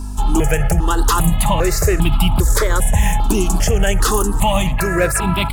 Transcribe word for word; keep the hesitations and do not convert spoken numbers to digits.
Nur wenn du mal antäuscht, Filme, die du fährst, bilden schon ein Konvoi. Du rappst in der